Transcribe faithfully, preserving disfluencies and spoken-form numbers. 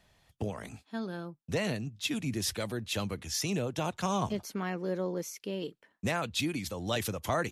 Boring. Hello. Then Judy discovered Chumba Casino dot com. It's my little escape. Now Judy's the life of the party.